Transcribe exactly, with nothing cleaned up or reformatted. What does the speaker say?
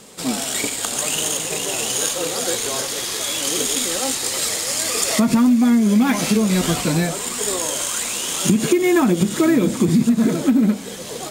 まあさんばんうまい。白にやっぱ来たね。ぶつけねえな、あれぶつかれよ少し。